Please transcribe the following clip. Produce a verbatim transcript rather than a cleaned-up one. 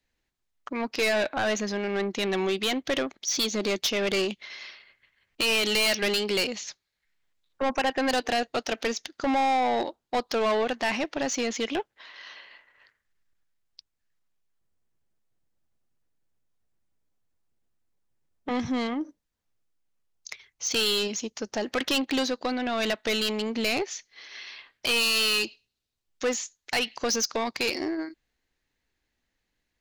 Como que a, a veces uno no entiende muy bien, pero sí sería chévere eh, leerlo en inglés. Como para tener otra, otra perspe- como otro abordaje, por así decirlo. Ujú. Sí, sí, total. Porque incluso cuando uno ve la peli en inglés, eh, pues hay cosas como que, ah,